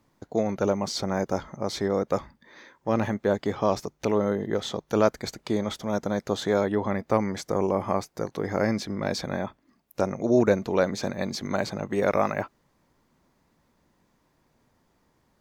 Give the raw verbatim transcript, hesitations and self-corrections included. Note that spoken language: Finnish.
kuuntelemassa näitä asioita, vanhempiakin haastatteluja, jos olette lätkästä kiinnostuneita, niin tosiaan Juhani Tammista ollaan haastateltu ihan ensimmäisenä ja tämän uuden tulemisen ensimmäisenä vieraana. Ja